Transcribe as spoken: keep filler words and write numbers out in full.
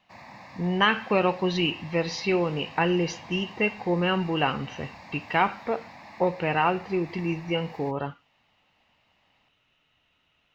Nacquero così versioni allestite come ambulanze, pick-up o per altri utilizzi ancora.